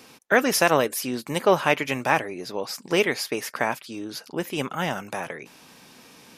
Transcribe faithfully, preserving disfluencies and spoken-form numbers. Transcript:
Early satellites used nickel-hydrogen batteries, while later spacecraft use lithium-ion battery.